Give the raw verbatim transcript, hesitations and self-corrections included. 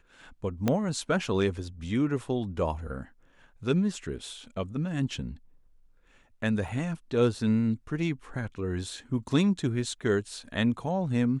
but more especially of his beautiful daughter, the mistress of the mansion, and the half-dozen pretty prattlers who cling to his skirts and call him